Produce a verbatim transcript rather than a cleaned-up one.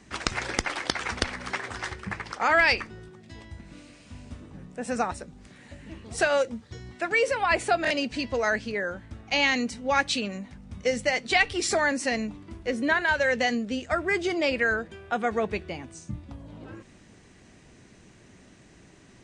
All right. This is awesome. So the reason why so many people are here and watching is that Jackie Sorensen is none other than the originator of aerobic dance.